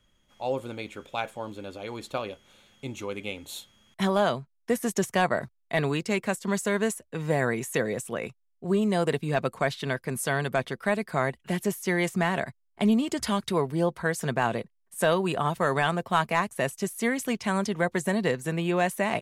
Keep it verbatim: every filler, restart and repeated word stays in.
all over the major platforms, and as I always tell you, enjoy the games. Hello, this is Discover, and we take customer service very seriously. We know that if you have a question or concern about your credit card, that's a serious matter, and you need to talk to a real person about it. So we offer around-the-clock access to seriously talented representatives in the U S A.